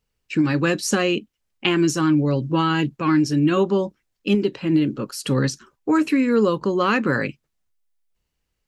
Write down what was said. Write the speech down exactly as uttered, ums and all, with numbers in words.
through my website, Amazon Worldwide, Barnes and Noble, independent bookstores, or through your local library.